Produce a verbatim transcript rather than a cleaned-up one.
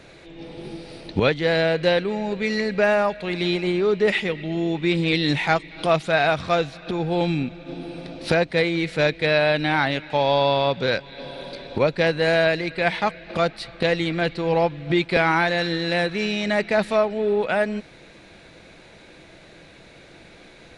وجادلوا بالباطل ليدحضوا به الحق فأخذتهم فكيف كان عقاب وكذلك حقت كلمة ربك على الذين كفروا أن